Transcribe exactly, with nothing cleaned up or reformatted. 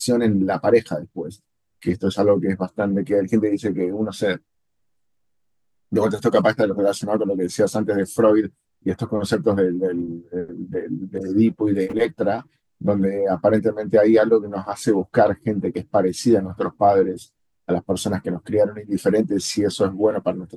en la pareja después. Que esto es algo que es bastante, que hay gente que dice que uno se, de vuelta esto capaz está relacionado con lo que decías antes de Freud y estos conceptos del, del, del, de Edipo y de Electra, donde aparentemente hay algo que nos hace buscar gente que es parecida a nuestros padres, a las personas que nos criaron indiferentes, si eso es bueno para nuestra